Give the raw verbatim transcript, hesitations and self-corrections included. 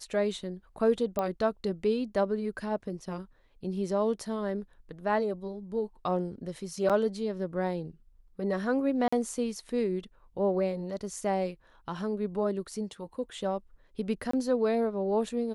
illustration quoted by Doctor B W Carpenter in his old-time but valuable book on the physiology of the brain. When a hungry man sees food, or when, let us say, a hungry boy looks into a cook shop, he becomes aware of a watering